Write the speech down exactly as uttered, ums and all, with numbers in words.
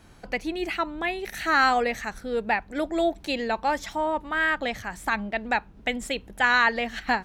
แต่ที่นี่ทำไม่คาวเลยค่ะคือแบบลูกๆกินแล้วก็ชอบมากเลยค่ะสั่งกันแบบเป็นสิบจานเลยค่ะ